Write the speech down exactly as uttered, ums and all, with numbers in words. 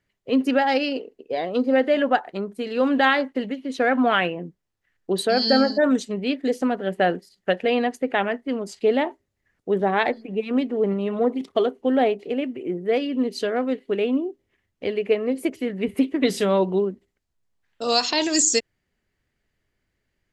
انت بقى ايه يعني، انت بداله بقى، انت اليوم ده عايز تلبسي شراب معين، والشراب ده امم. مثلا مش نضيف لسه ما اتغسلش، فتلاقي نفسك عملتي مشكلة وزعقتي جامد، وان مودك خلاص كله هيتقلب، ازاي ان الشراب الفلاني اللي كان نفسك تلبسيه مش موجود. هو حلو.